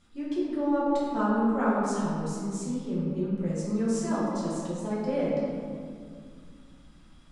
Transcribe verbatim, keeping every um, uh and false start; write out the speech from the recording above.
You can go up to Farmer Brown's house and see him in prison yourself, just as I did.